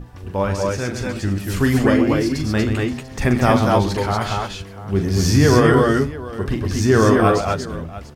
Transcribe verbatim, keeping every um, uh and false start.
Buy through three ways to make ten thousand dollars cash with zero, repeat, zero ads.